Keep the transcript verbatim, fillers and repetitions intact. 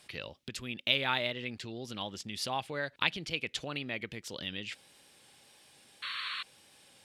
kill. Between A I editing tools and all this new software, I can take a twenty megapixel image